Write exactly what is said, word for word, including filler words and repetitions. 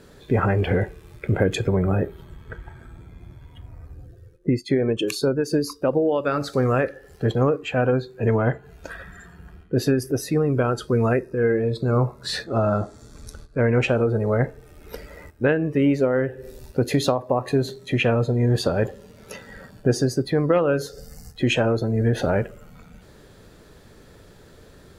behind her compared to the wing light. These two images. So this is double wall bounce wing light. There's no shadows anywhere. This is the ceiling bounce wing light. There is no, uh, there are no shadows anywhere. Then these are the two soft boxes, two shadows on either side. This is the two umbrellas, two shadows on either side.